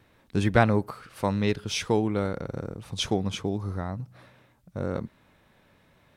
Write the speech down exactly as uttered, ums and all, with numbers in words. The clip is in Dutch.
Dus ik ben ook van meerdere scholen, uh, van school naar school gegaan. Uh,